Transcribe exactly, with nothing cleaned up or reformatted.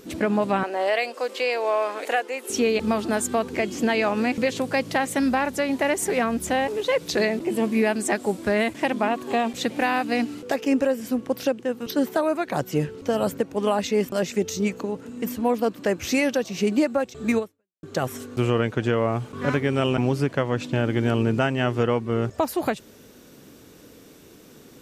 Promowane rękodzieło, tradycje, można spotkać znajomych, wyszukać czasem bardzo interesujące rzeczy. Zrobiłam zakupy, herbatka, przyprawy. Takie imprezy są potrzebne przez całe wakacje. Teraz te Podlasie jest na świeczniku, więc można tutaj przyjeżdżać i się nie bać, miło spędzić czas. Dużo rękodzieła, regionalna muzyka właśnie, regionalne dania, wyroby. Posłuchać